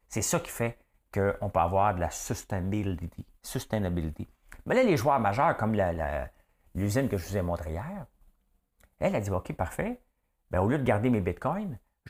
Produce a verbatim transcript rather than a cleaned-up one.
C'est ça qui fait qu'on peut avoir de la sustainability. sustainability. Mais là, les joueurs majeurs, comme la, la, l'usine que je vous ai montrée hier, elle a dit, OK, parfait. Ben, au lieu de garder mes bitcoins,